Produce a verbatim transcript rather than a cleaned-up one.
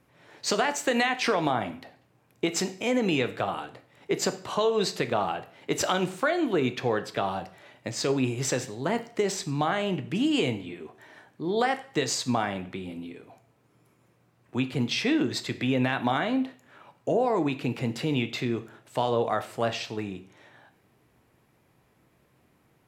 So that's the natural mind. It's an enemy of God. It's opposed to God. It's unfriendly towards God. And so he, he says, let this mind be in you. Let this mind be in you. We can choose to be in that mind, or we can continue to follow our fleshly